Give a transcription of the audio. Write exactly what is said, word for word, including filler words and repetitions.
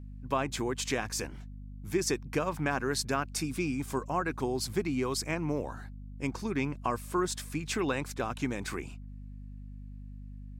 by George Jackson. Visit gov matters dot t v for articles, videos, and more, including our first feature-length documentary.